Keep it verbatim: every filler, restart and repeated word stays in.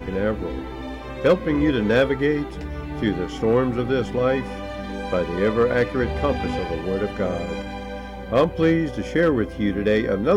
in Emerald, helping you to navigate through the storms of this life by the ever-accurate compass of the Word of God. I'm pleased to share with you today another